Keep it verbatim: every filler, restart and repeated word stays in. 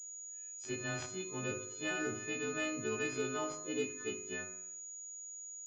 C'est ainsi qu'on obtient le phénomène de résonance électrique.